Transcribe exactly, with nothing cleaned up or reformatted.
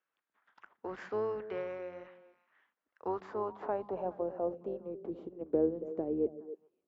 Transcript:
Also, they also try to have a healthy, nutrition, and balanced diet.